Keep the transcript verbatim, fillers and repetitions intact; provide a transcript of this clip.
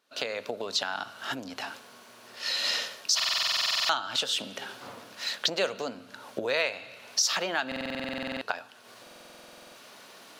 이렇게 보고자 합니다. 사 하셨습니다. 그런데 여러분, 왜 살인하면 될까요?